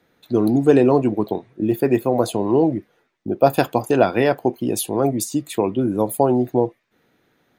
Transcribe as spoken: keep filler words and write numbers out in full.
Dans le nouvel élan du breton, l'effet des formations longues, ne pas faire porter la réappropriation linguistique sur le dos des enfants uniquement.